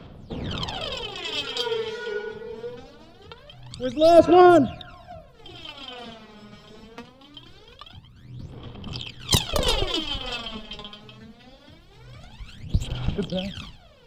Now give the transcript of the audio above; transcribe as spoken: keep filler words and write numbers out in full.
Where's the last one? Good pass.